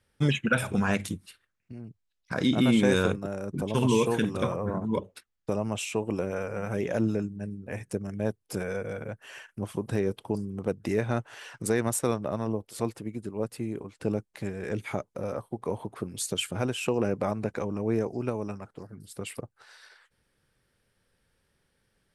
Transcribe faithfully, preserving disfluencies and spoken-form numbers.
مش مرافقه معاكي مم. انا حقيقي. شايف آه، ان طالما الشغل الشغل واخد اكتر من اه الوقت. طالما الشغل آه، هيقلل من اهتمامات آه، المفروض هي تكون مبدياها. زي مثلا انا لو اتصلت بيجي دلوقتي قلت لك آه، الحق آه، اخوك او اخوك في المستشفى، هل الشغل هيبقى عندك اولوية اولى ولا انك تروح المستشفى؟